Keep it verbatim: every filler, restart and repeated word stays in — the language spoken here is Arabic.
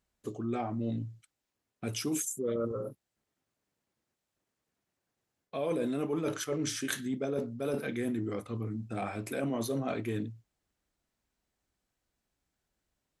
كلها عموما. هتشوف. اه لان انا بقول لك شرم الشيخ دي بلد بلد اجانب، يعتبر انت هتلاقي معظمها اجانب.